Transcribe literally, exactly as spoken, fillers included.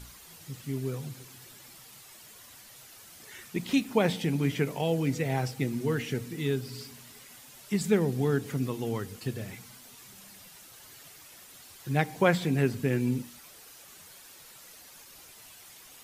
if you will. The key question we should always ask in worship is, is there a word from the Lord today? And that question has been